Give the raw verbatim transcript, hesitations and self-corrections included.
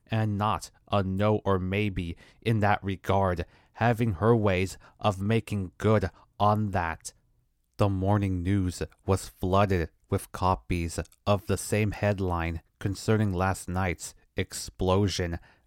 and not a no or maybe in that regard, having her ways of making good on that. The morning news was flooded with copies of the same headline concerning last night's explosion